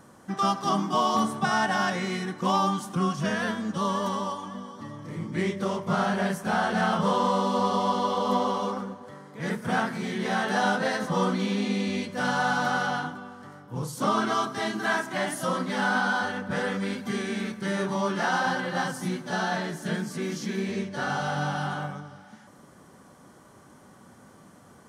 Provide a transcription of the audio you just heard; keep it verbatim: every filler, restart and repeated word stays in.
Con vos para ir construyendo, te invito para esta labor, que es frágil y a la vez bonita. Vos solo tendrás que soñar, permitirte volar, la cita es sencillita.